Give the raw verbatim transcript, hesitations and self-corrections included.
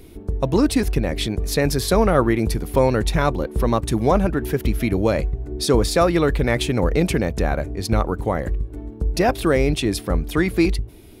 A Bluetooth connection sends a sonar reading to the phone or tablet from up to one hundred fifty feet away, so a cellular connection or internet data is not required. Depth range is from three feet